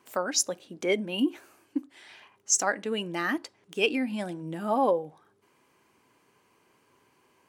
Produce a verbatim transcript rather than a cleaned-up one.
first, like he did me. Start doing that. Get your healing. No.